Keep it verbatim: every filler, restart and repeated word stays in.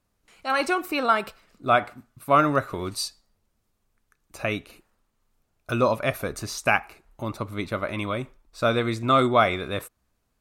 And I don't feel like... Like, vinyl records take a lot of effort to stack on top of each other anyway. So there is no way that they're